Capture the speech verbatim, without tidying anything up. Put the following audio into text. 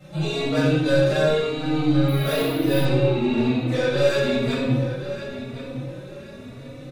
بلدة ميتا كذلك